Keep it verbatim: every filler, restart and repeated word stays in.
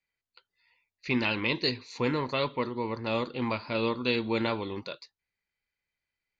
Finalmente fue nombrado por el gobernador embajador de buena voluntad.